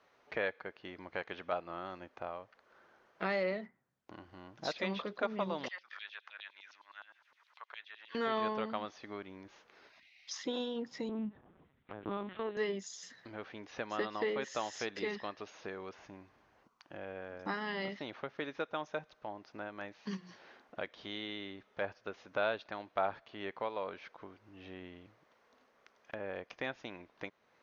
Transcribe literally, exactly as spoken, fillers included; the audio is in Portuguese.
Moqueca aqui, moqueca de banana e tal. Ah, é? Uhum. Acho Acho que que a eu gente nunca nunca comi falou muito moqueca. do vegetarianismo, né? Qualquer dia a gente podia trocar Não, umas figurinhas. sim, sim. Mas Vamos fazer isso. meu fim de Você semana não foi tão fez feliz que? quanto o seu, assim. É, Ah, é. assim, foi feliz até um certo ponto, né? Mas aqui perto da cidade tem um parque ecológico de é, que tem assim, tem